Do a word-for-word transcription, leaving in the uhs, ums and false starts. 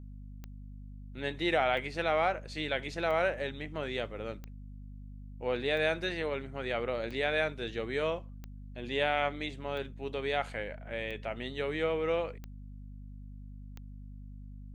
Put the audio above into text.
Mentira, la quise lavar. Sí, la quise lavar el mismo día, perdón. O el día de antes llegó el mismo día, bro. El día de antes llovió. El día mismo del puto viaje eh, también llovió, bro.